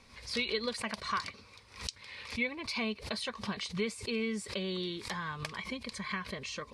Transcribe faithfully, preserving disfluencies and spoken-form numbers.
So it looks like a pie. You're going to take a circle punch. This is a, um, I think it's a half inch circle